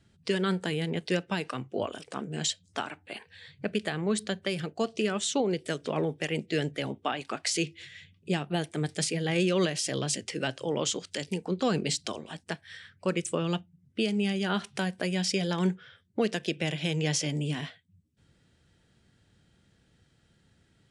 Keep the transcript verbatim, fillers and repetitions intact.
työnantajien ja työpaikan puolelta on myös tarpeen. Ja pitää muistaa, että eihän kotia ole suunniteltu alun perin työnteon paikaksi ja välttämättä siellä ei ole sellaiset hyvät olosuhteet niin kuin toimistolla, että kodit voi olla pieniä ja ahtaita ja siellä on muitakin perheenjäseniä.